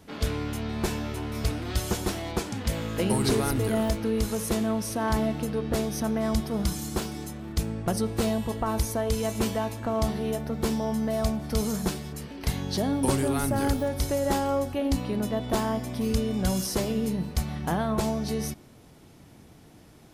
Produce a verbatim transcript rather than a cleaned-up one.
Tenho desesperado e você não sai aqui do pensamento. Mas o tempo passa e a vida corre a todo momento. Já ando cansada de esperar alguém que nunca tá aqui. Não sei aonde está.